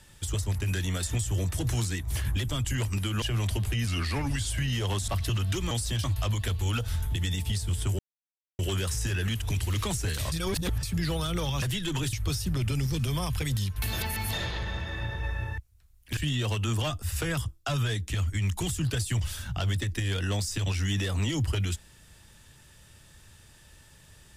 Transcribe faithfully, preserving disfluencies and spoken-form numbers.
Soixantaine d'animations seront proposées. Les peintures de le chef d'entreprise Jean-Louis Suire à partir de demain ancien à Bocapole. Les bénéfices seront reversés à la lutte contre le cancer. C'est du journal. La ville de Bressuire possible de nouveau demain après-midi. Suire devra faire avec. Une consultation avait été lancée en juillet dernier auprès de